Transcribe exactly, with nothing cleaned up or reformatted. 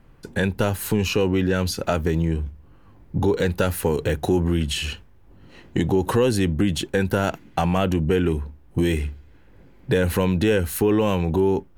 Enter Funshaw Williams Avenue, go enter for Echo Bridge. You go cross the bridge, enter Ahmadu Bello Way. Then from there, follow am go